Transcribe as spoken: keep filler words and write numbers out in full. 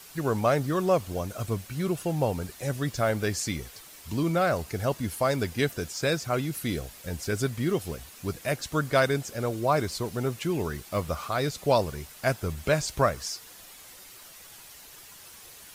You remind your loved one of a beautiful moment every time they see it. Blue Nile can help you find the gift that says how you feel and says it beautifully, with expert guidance and a wide assortment of jewelry of the highest quality at the best price.